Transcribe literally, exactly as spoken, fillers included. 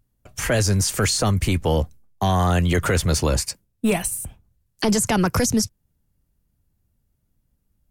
presents for some people on your Christmas list. Yes. I just got my Christmas